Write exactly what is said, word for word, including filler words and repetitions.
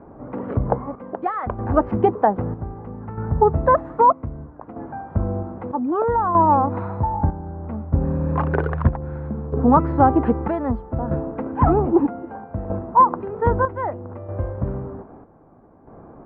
야, 누가 죽겠다. 어땠어? 아, 몰라. 공학 수학이 백 배는 쉽다. 어, 세수씨.